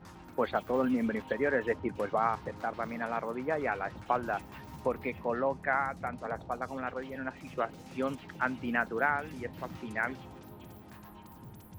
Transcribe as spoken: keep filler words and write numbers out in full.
pues a todo el miembro inferior, es decir, pues va a afectar también a la rodilla y a la espalda, porque coloca tanto a la espalda como a la rodilla en una situación antinatural, y esto al final